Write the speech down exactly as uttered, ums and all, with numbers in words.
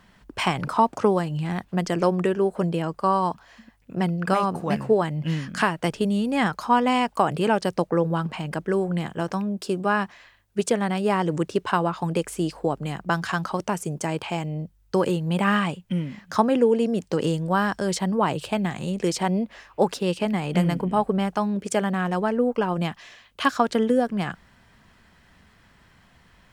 แผนครอบครัวอย่างเงี้ยมันจะล่มด้วยลูกคนเดียวก็มันก็ไม่ควรค่ะแต่ทีนี้เนี่ยข้อแรกก่อนที่เราจะตกลงวางแผนกับลูกเนี่ยเราต้องคิดว่าวิจารณญาณหรือวุฒิภาวะของเด็กสี่ขวบเนี่ยบางครั้งเขาตัดสินใจแทนตัวเองไม่ได้เขาไม่รู้ลิมิตตัวเองว่าเออฉันไหวแค่ไหนหรือฉันโอเคแค่ไหนดังนั้นคุณพ่อคุณแม่ต้องพิจารณาแล้วว่าลูกเราเนี่ยถ้าเขาจะเลือกเนี่ย